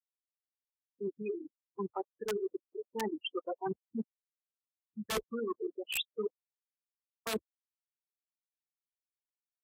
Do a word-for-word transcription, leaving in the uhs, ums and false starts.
Он построил это специально, чтобы отомстить. Забыл это, что